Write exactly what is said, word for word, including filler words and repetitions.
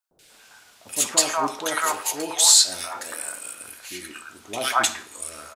Van Charles Woodcock, of course, and uh, he would like to uh,